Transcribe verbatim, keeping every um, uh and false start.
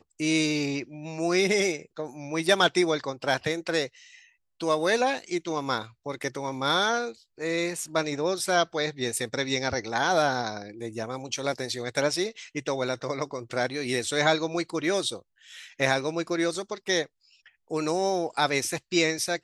y muy, muy llamativo el contraste entre tu abuela y tu mamá, porque tu mamá es vanidosa, pues bien, siempre bien arreglada, le llama mucho la atención estar así, y tu abuela todo lo contrario, y eso es algo muy curioso. Es algo muy curioso porque uno a veces piensa